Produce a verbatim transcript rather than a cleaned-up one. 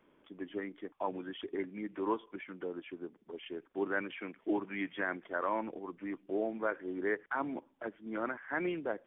که به جای اینکه آموزش علمی درست بهشون داده شده باشه، بردنشون اردوی جمع‌کران، اردوی قوم و غیره. اما از میان همین بچه